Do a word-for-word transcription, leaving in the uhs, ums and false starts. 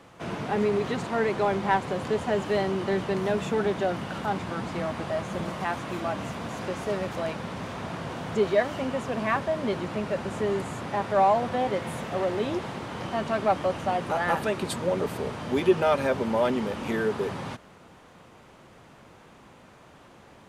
I mean, we just heard it going past us. This has been, there's been no shortage of controversy over this in the past few months specifically. Did you ever think this would happen? Did you think that this is, after all of it, it's a relief? Kind of talk about both sides of that. I think it's wonderful. We did not have a monument here that